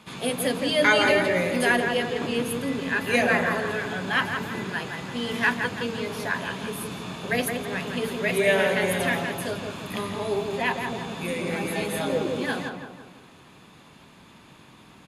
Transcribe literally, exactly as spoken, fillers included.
And to be a leader, like you gotta be able to be a student. I feel yeah. like I learned a lot from him. Like he have to give me a shot. His restaurant, his restaurant yeah, has yeah. turned into a whole platform. Yeah, yeah, yeah. And so, yeah.